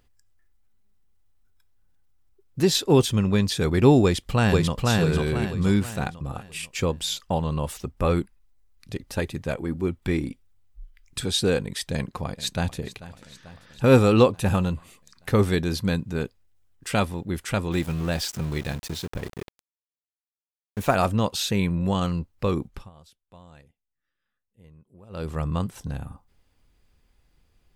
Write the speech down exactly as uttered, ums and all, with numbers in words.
This autumn and winter, we'd always planned always not planned to not move planned, that much. Jobs on and off the boat dictated that we would be, to a certain extent, quite static. However, lockdown and COVID has meant that travel we've travelled even less than we'd anticipated. In fact, I've not seen one boat pass by in well over a month now.